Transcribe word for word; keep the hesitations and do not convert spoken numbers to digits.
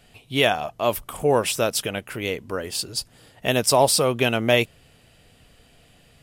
yeah, of course that's going to create braces. And it's also going to make